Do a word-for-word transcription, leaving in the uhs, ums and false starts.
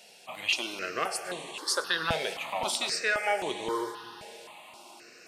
greșelile noastre și să terminăm meciul. O să am avut o